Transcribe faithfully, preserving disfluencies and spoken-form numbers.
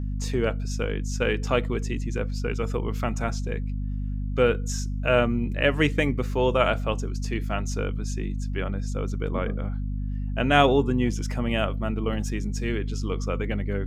two episodes. So Taika Waititi's episodes I thought were fantastic. But um, everything before that, I felt it was too fan servicey, to be honest. I was a bit like, uh. And now all the news that's coming out of Mandalorian season two, it just looks like they're going to go